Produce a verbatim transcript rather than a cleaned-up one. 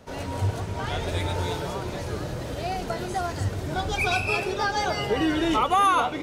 बाबा